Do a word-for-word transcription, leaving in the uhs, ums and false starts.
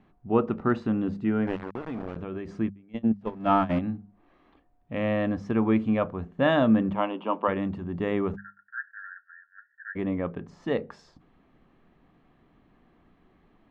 what the person is doing that you're living with. Are they sleeping in till nine? And instead of waking up with them and trying to jump right into the day with getting up at six.